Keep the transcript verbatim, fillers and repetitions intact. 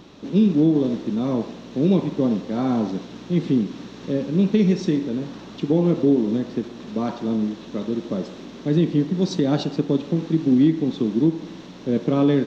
um gol lá no final, ou uma vitória em casa, enfim, é, não tem receita, né? Futebol não é bolo, né? Que você bate lá no liquidificador e faz. Mas enfim, o que você acha que você pode contribuir com o seu grupo é, para alertar